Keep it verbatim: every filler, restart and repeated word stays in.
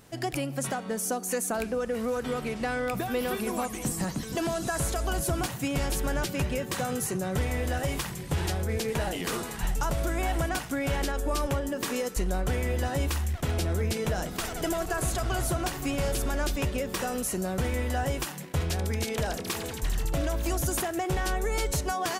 Good thing for stop the success, although the road rugged and rough, me no give up. The amount of struggles from my fears, man I forgive thanks in a real life, in a real life. I pray, man I pray, and I go and hold the faith in a real life, in a real life. The amount of struggles from my fears, man I forgive thanks in a real life, in a real life. Enough used to say me not rich nowhere.